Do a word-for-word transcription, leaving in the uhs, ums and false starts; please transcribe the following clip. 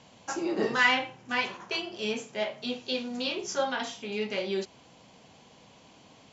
My my thing is that if it means so much to you that you